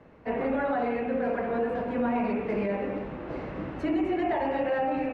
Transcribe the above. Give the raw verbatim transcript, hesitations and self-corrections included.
திருகோணமலையிலிருந்து புறப்பட்டு வந்து சத்தியமாக எங்களுக்கு தெரியாது. சின்ன சின்ன தடங்கல்களாக